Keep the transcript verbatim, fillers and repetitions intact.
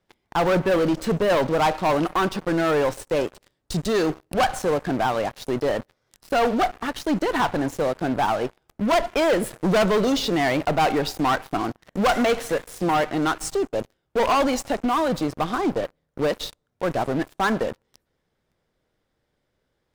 our ability to build what I call an entrepreneurial state, to do what Silicon Valley actually did. So what actually did happen in Silicon Valley? What is revolutionary about your smartphone? What makes it smart and not stupid? Well, all these technologies behind it, which were government funded.